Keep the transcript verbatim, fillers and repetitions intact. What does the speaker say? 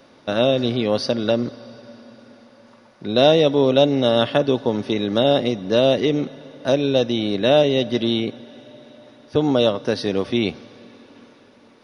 آله وسلم: لا يبولن أحدكم في الماء الدائم الذي لا يجري ثم يغتسل فيه.